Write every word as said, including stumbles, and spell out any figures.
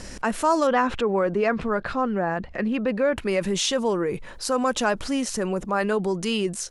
I followed afterward the Emperor Conrad, and he begirt me of his chivalry, so much I pleased him with my noble deeds.